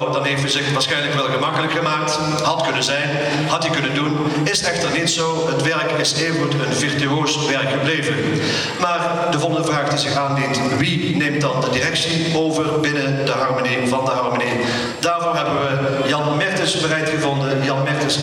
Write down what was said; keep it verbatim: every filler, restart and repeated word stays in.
Dan heeft u zich waarschijnlijk wel gemakkelijk gemaakt. Had kunnen zijn, had hij kunnen doen. Is echter niet zo. Het werk is evengoed een virtuoos werk gebleven. Maar de volgende vraag die zich aandient. Wie neemt dan de directie over binnen de harmonie van de harmonie? Daarvoor hebben we Jan Mertens bereid gevonden. Jan Mertens